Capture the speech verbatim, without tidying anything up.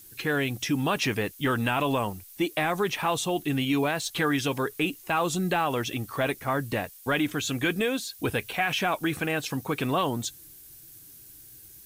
carrying too much of it, you're not alone. The average household in the U S carries over eight thousand dollars in credit card debt. Ready for some good news? With a cash-out refinance from Quicken Loans,